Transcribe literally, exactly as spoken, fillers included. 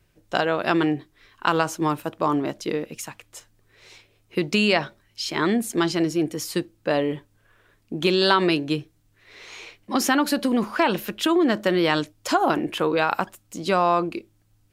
Och, ja, men, alla som har fött barn vet ju exakt hur det känns. Man känner sig inte superglammig. Och sen också tog nog självförtroendet en rejäl törn, tror jag. Att jag